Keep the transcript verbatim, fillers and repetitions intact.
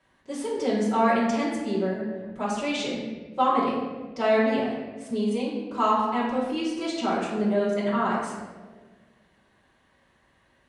The symptoms are intense fever, prostration, vomiting, diarrhea, sneezing, cough, and profuse discharge from the nose and eyes.